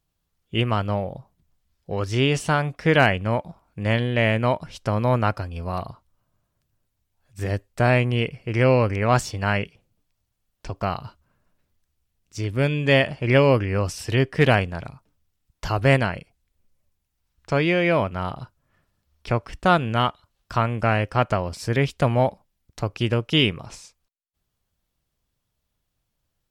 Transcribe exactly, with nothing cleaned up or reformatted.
今のおじいさんくらいの年齢の人の中には、絶対に料理はしないとか、自分で料理をするくらいなら食べないというような極端な考え方をする人も時々います。